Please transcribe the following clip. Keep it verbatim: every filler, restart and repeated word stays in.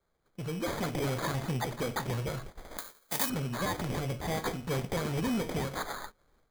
It's a rough idea of how things would go together. I don't know exactly how the party broke down within the court,